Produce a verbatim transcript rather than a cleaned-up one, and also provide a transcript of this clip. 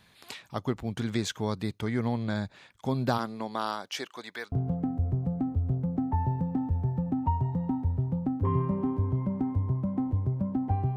A quel punto il vescovo ha detto: io non condanno, ma cerco di perdonare.